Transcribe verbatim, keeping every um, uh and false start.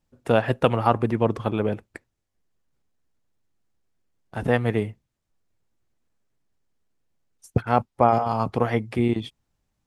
حتة من الحرب دي برضو خلي بالك. هتعمل ايه؟ استخبى؟ هتروح الجيش؟